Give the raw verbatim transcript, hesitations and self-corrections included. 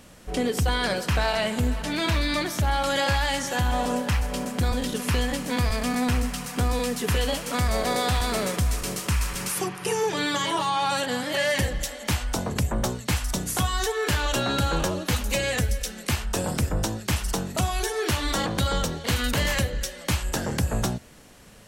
in the silence cry. Mm-hmm, on the side with the lights out. Know that you feel it, mm-hmm. Know that you feel it, mm-hmm. Fuck you in my heart ahead. Falling out of love again. Falling on my blood in bed.